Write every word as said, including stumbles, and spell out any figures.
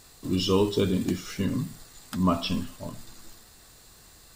resulted in the film "Matching On".